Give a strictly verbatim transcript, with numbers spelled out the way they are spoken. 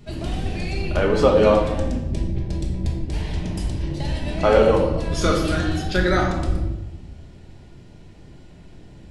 Hey, what's up, y'all? How y'all doing? What's up, man? Check it out.